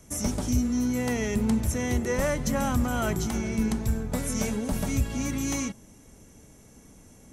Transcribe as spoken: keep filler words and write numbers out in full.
Sikinie mtende jamaji, si ufikiri